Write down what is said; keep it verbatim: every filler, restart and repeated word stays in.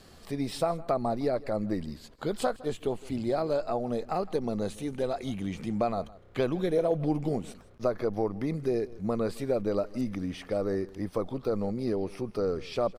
Trisanta Maria Candelis. Cărțac este o filială a unei alte mănăstiri de la Igriș, din Banat. Călugării erau burgunzi. Dacă vorbim de mănăstirea de la Igriș, care e făcută în o mie o sută șapte